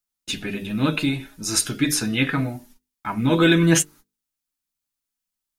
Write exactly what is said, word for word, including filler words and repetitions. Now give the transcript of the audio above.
Теперь одинокий, заступиться некому, а много ли мне